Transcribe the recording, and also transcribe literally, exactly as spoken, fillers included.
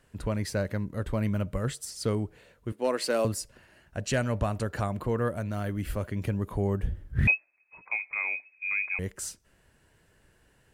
twenty second or twenty minute bursts. So we've bought ourselves a general banter camcorder, and now we fucking can record breaks.